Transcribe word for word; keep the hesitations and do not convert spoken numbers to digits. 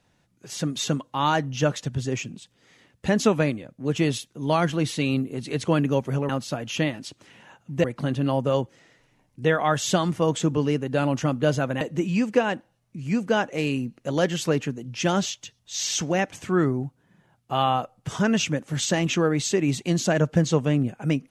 some some odd juxtapositions. Pennsylvania, which is largely seen, it's, it's going to go for Hillary outside chance. Hillary Clinton, although there are some folks who believe that Donald Trump does have an that you've got you've got a, a legislature that just swept through uh, punishment for sanctuary cities inside of Pennsylvania. I mean,